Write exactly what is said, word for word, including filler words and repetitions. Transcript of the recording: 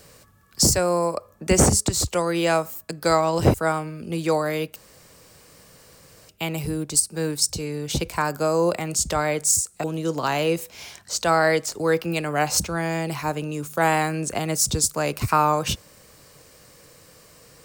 So this is the story of a girl from New York and who just moves to Chicago and starts a whole new life, starts working in a restaurant, having new friends, and it's just like how she